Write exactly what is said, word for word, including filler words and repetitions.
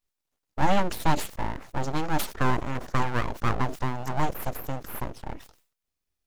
William Shakespeare was an English poet and playwright that lived during the late sixteenth century.